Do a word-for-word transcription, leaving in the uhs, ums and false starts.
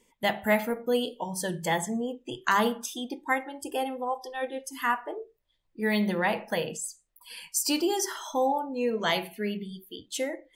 that preferably also doesn't need the I T department to get involved in order to happen, you're in the right place. Studio's whole new Live three D feature